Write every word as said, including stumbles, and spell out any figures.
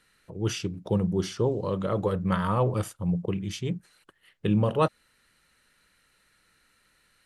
وشي بكون بوشه وأقعد معاه وأفهمه كل إشي. المرات